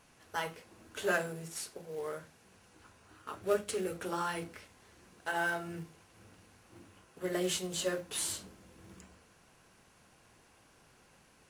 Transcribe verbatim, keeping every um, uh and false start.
like clothes or what to look like, um, relationships,